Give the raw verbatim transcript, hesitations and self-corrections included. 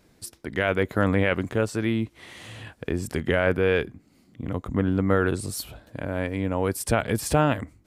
The guy they currently have in custody is the guy that, you know, committed the murders. Uh, you know, it's time. It's time.